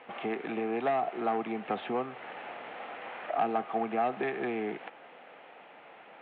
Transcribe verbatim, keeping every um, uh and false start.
que le dé la, la orientación a la comunidad de, de